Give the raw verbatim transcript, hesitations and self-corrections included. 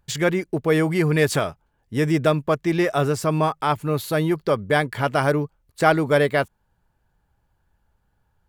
गरी उपयोगी हुनेछ यदि दम्पतीले अझसम्म आफ्नो संयुक्त ब्याङ्क खाताहरू चालु गरेका